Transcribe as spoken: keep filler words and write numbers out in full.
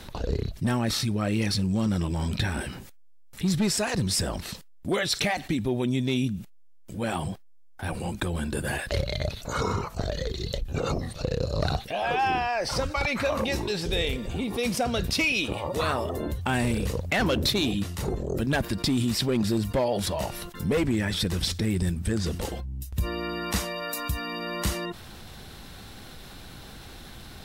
Now I see why he hasn't won in a long time. He's beside himself. Where's cat people when you need... Well, I won't go into that. Ah, somebody come get this thing. He thinks I'm a T. Well, I am a T, but not the T he swings his balls off. Maybe I should have stayed invisible.